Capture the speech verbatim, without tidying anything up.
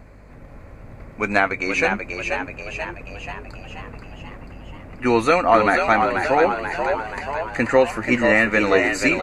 With navigation. With navigation. Dual zone automatic climate control. Controls for heated and ventilated seats.